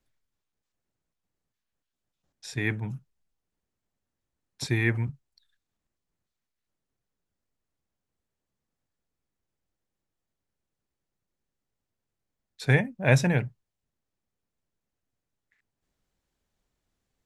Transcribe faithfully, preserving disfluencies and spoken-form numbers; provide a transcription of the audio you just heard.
Sí, po, sí, po. Sí, a ese nivel.